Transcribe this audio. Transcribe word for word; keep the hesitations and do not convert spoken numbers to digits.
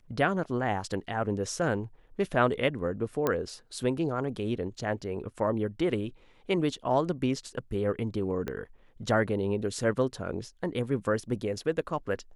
Down at last and out in the sun, we found Edward before us, swinging on a gate and chanting a farmyard ditty in which all the beasts appear in due order, jargoning into several tongues, and every verse begins with the couplet,